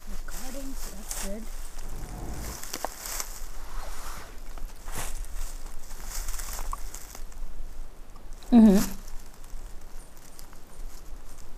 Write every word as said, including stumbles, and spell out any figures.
Recording, so that's good. Mm-hmm.